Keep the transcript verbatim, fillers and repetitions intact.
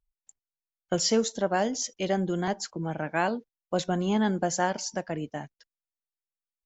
Els seus treballs eren donats com a regal o es venien en basars de caritat.